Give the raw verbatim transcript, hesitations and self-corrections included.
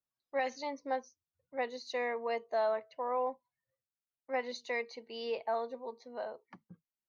Residents must register with the electoral register to be eligible to vote.